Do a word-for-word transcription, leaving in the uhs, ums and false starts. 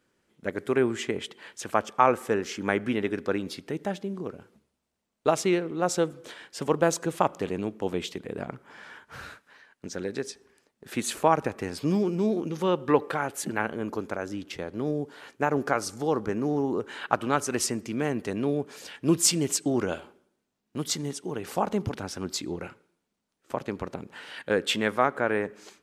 Dacă tu reușești să faci altfel și mai bine decât părinții tăi, taci din gură. Lasă, lasă să vorbească faptele, nu poveștile, da? Înțelegeți? Fiți foarte atenți, nu, nu, nu vă blocați în, în contrazicere, nu aruncați vorbe, nu adunați resentimente, nu, nu țineți ură. Nu țineți ură, e foarte important să nu ții ură. Foarte important. Cineva care